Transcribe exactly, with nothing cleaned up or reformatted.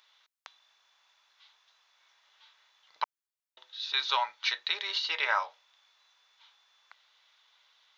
Сезон четыре сериал.